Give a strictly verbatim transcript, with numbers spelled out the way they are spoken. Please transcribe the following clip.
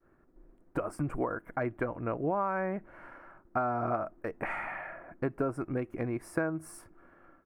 doesn't work. I don't know why. Uh, it, it doesn't make any sense.